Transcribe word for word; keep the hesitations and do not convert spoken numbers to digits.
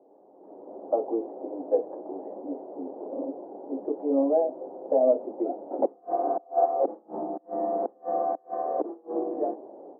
Ако искате им пет като естествено. И тук имаме пена чепи.